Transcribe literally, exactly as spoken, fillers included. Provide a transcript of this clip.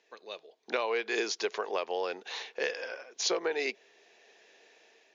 different level. No, it is different level. And uh, so many